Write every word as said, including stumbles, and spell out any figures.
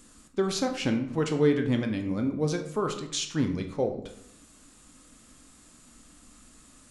The reception which awaited him in England was at first extremely cold.